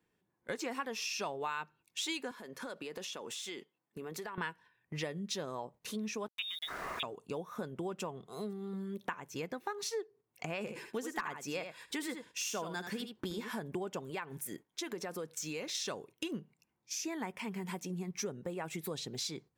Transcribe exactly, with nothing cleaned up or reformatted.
而且他的手啊是一个很特别的手势，你们知道吗？忍者哦，听说手有很多种嗯打结的方式，哎，不是打结，就是手呢可以比很多种样子，这个叫做结手印。先来看看他今天准备要去做什么事。